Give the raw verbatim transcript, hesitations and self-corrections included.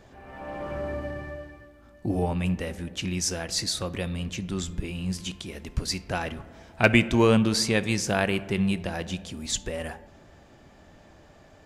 O homem deve utilizar-se sobriamente dos bens de que é depositário, habituando-se a visar a eternidade que o espera.